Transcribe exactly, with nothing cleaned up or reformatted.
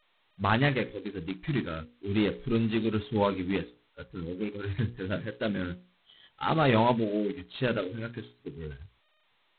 만약에 거기서 닉 퓨리가 우리의 푸른 지구를 수호하기 위해서 같은 오글거리는 대사를 했다면 아마 영화 보고 유치하다고 생각했을지도 몰라요.